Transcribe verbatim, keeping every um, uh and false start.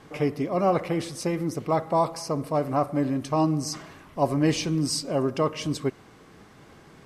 Kate, the unallocated savings, the black box, some five and a half million tonnes of emissions uh, reductions, which